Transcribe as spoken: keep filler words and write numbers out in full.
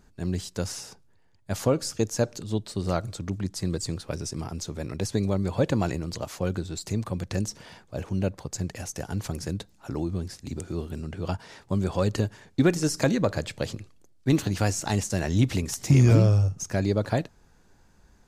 nämlich das Erfolgsrezept sozusagen zu duplizieren bzw. es immer anzuwenden. Und deswegen wollen wir heute mal in unserer Folge Systemkompetenz, weil hundert Prozent erst der Anfang sind, hallo übrigens, liebe Hörerinnen und Hörer, wollen wir heute über diese Skalierbarkeit sprechen. Winfried, ich weiß, es ist eines deiner Lieblingsthemen, ja. Skalierbarkeit.